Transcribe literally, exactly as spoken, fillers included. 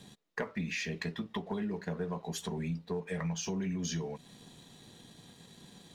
Capisce che tutto quello che aveva costruito erano solo illusioni.